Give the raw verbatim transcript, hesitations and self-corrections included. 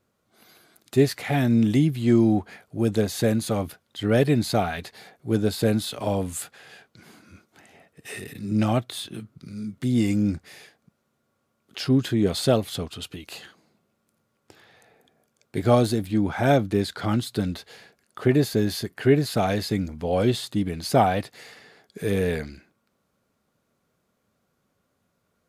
This can leave you with a sense of dread inside, with a sense of not being true to yourself, so to speak. Because if you have this constant criticis criticizing voice deep inside, uh,